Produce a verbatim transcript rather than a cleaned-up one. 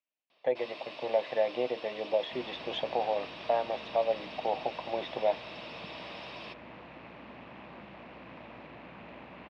tegelikult tuleks reageerida juba süüdistuse puhul, vähemasti avaliku hukkamõistuga.